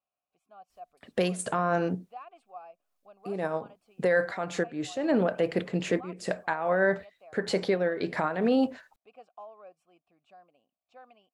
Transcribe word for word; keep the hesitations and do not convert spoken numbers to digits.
based on, you know, their contribution and what they could contribute to our particular economy. Because all roads lead through Germany. Germany